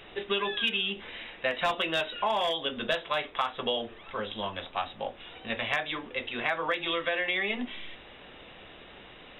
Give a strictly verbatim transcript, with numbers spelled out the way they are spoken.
this little kitty that's helping us all live the best life possible for as long as possible. And if you have, your, if you have a regular veterinarian,